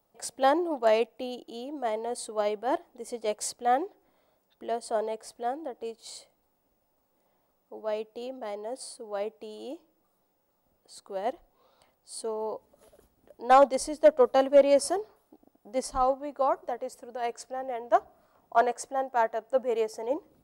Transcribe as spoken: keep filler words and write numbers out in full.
x plan y t e minus y bar, this is x plan plus on x plan, that is y t minus y t e square. So, now this is the total variation, this how we got, that is through the x plan and the on x plan part of the variation in